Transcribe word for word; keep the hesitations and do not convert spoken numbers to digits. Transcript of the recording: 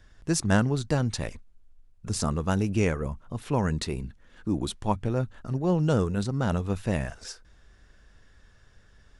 This man was Dante, the son of Alighiero, a Florentine, who was popular and well known as a man of affairs.